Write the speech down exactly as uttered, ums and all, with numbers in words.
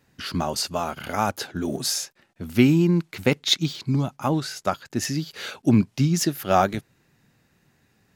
Schmaus war ratlos. »Wen quetsch ich nur aus?«, dachte sie sich, um diese Frage